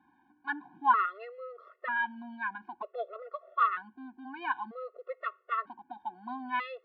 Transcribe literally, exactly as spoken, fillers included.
มันขวางไงมึงจานมึงอ่ะมันสกปรกแล้วมันก็ขวางกูกูไม่อยากเอามือกูไปจับจานสกปรกของมึงไง